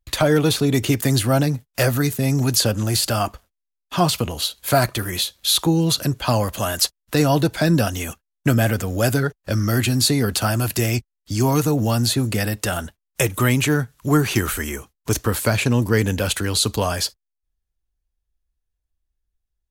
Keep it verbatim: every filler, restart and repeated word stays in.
tirelessly to keep things running, everything would suddenly stop. Hospitals, factories, schools, and power plants, they all depend on you. No matter the weather, emergency, or time of day, you're the ones who get it done. At Grainger, we're here for you with professional-grade industrial supplies.